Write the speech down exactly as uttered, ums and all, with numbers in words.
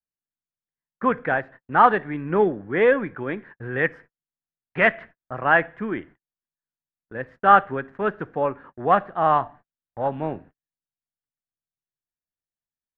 Good, guys. Now that we know where we're going, let's get right to it. Let's start with, first of all, what are hormones?